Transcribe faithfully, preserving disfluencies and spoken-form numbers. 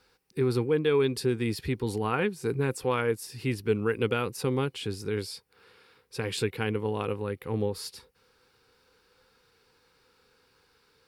it was a window into these people's lives, and that's why it's he's been written about so much. Is there's it's actually kind of a lot of like almost